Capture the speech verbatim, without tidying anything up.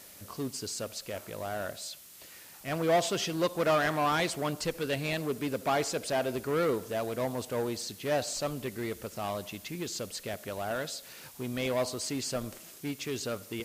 includes the subscapularis. And we also should look with our M R Is. One tip of the hand would be the biceps out of the groove. That would almost always suggest some degree of pathology to your subscapularis. We may also see some features of the